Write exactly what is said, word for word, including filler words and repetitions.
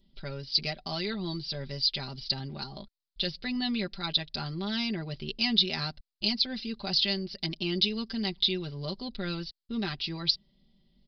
pros to get all your home service jobs done well. Just bring them your project online or with the Angie app, answer a few questions, and Angie will connect you with local pros who match your